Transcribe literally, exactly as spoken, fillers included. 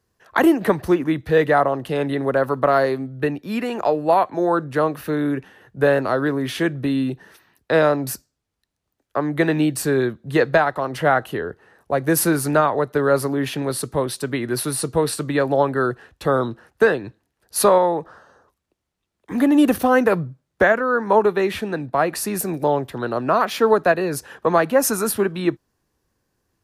I didn't completely pig out on candy and whatever, but I've been eating a lot more junk food than I really should be, and I'm going to need to get back on track here. Like, this is not what the resolution was supposed to be. This was supposed to be a longer-term thing. So, I'm going to need to find a better motivation than bike season long-term, and I'm not sure what that is, but my guess is this would be a